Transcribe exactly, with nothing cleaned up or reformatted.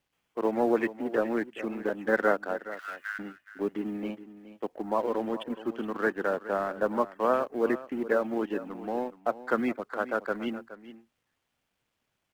Oromoo walitti hidhamuu jechuun gandarraa kaasee godinni tokkummaa Oromoo cimsuutu nurra jiraata. Lammaffaa walitti hidhamuu jennu immoo akkamii fakkaataa kamiin